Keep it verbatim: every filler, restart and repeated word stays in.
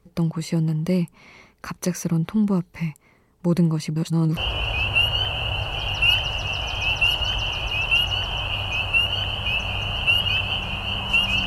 했던 곳이었는데 갑작스런 통보 앞에 모든 것이 몇 년 후